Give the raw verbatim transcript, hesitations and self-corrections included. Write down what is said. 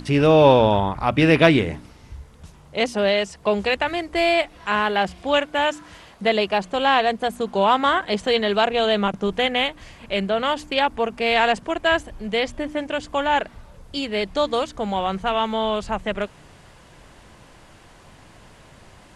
Ha sido a pie de calle. Eso es, concretamente a las puertas de la Ikastola Arantzazuko Ama. Estoy en el barrio de Martutene, en Donostia, porque a las puertas de este centro escolar y de todos, como avanzábamos hace aproximadamente